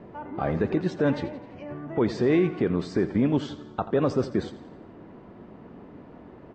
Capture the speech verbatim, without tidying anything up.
ainda que distante, pois sei que nos servimos apenas das pessoas.